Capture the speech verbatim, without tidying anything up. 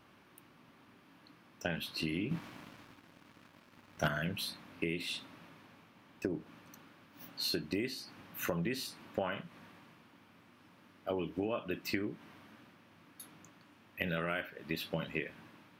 times G times H two. So this, from this point, I will go up the tube and arrive at this point here.